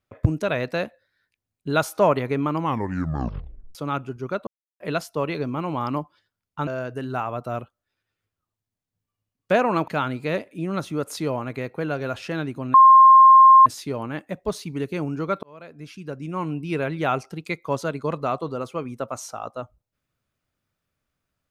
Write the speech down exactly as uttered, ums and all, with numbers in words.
appunterete la storia che mano a mano il personaggio giocatore e la storia che mano a mano eh, dell'avatar. Per una meccanica, in una situazione che è quella che è la scena di connessione, è possibile che un giocatore decida di non dire agli altri che cosa ha ricordato della sua vita passata.